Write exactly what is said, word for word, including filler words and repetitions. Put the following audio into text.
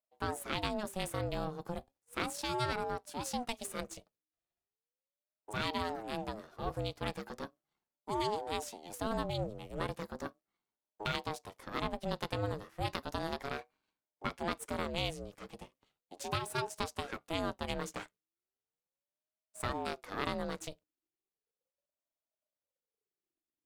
本最大の生産量を誇る三州瓦の中心的産地。材料の粘土が豊富に取れたこと、海に面し輸送の便に恵まれたこと、大として瓦葺きの建物が増えたことなどから、幕末から明治にかけて一大産地として発展を遂げました。そんな瓦の町、